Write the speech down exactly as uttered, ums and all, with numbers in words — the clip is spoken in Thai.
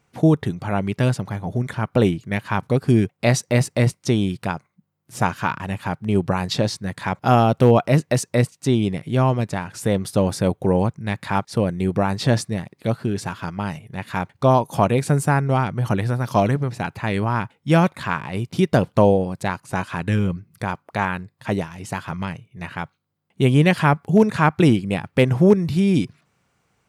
พูดถึงพารามิเตอร์สำคัญของหุ้นค้าปลีกนะครับก็คือ เอส เอส เอส จี กับสาขานะครับ New Branches นะครับเอ่อตัว เอส เอส เอส จี เนี่ยย่อมาจาก Same Store Sales Growth นะครับส่วน New Branches เนี่ยก็คือสาขาใหม่นะครับก็ขอเรียกสั้นๆว่าไม่ขอเรียกสั้นๆขอเรียกเป็นภาษาไทยว่ายอดขายที่เติบโตจากสาขาเดิมกับการขยายสาขาใหม่นะครับอย่างนี้นะครับหุ้นค้าปลีกเนี่ยเป็นหุ้นที่